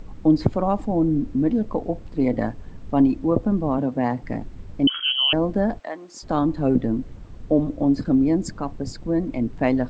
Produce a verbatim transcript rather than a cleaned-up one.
Ons vra vir onmiddellike optrede van die openbare werke en gelde instandhouding om ons gemeenskappe skoon en veilig